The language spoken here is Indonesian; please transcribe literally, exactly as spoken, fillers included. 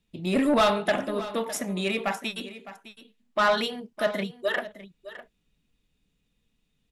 Di ruang tertutup sendiri pasti paling ke trigger